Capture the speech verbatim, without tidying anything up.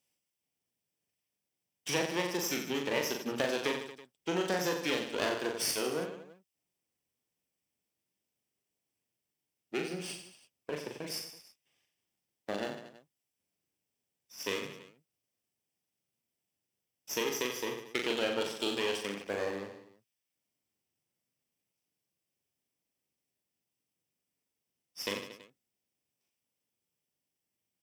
Tu já tiveste assim, não interessa, tu não estás atento, tu não estás atento a outra pessoa. Diz-nos, força, força. Aham. Sim. Sim, sim, sim. Porque aquilo não é uma rotunda e eles têm que parar. Sim.